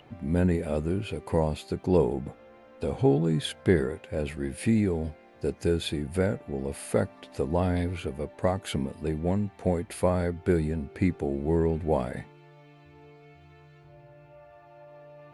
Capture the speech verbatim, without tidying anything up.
many others across the globe. The Holy Spirit has revealed that this event will affect the lives of approximately one point five billion people worldwide.